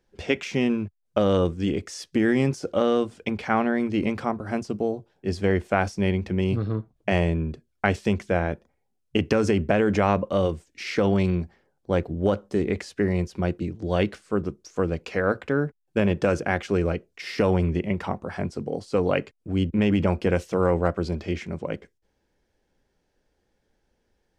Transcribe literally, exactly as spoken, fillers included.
depiction of the experience of encountering the incomprehensible is very fascinating to me. Mm-hmm. And I think that it does a better job of showing like what the experience might be like for the for the character than it does actually like showing the incomprehensible. So like we maybe don't get a thorough representation of like